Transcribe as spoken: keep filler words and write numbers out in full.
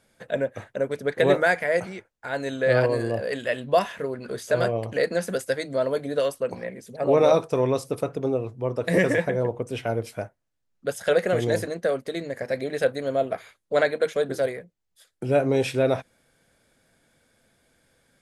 انا انا كنت و... بتكلم معاك عادي عن ال... اه عن والله. ال- البحر والسمك، اه لقيت نفسي بستفيد بمعلومات جديده اصلا، يعني سبحان وانا الله. اكتر والله استفدت منك برضك في كذا حاجه ما كنتش عارفها. بس خلي بالك انا مش ناسي تمام. ان انت قلت لي انك هتجيب لي سردين مملح، وانا هجيب لك شويه بسارية. لا ماشي، لا انا